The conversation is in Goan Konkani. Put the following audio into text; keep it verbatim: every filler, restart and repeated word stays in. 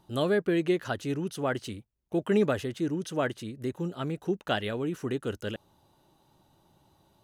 नवे पिळगेक हाची रूच वाडची, कोंकणी भाशेची रूच वाडची देखून आमी खूब कार्यावळी फुडें करतले.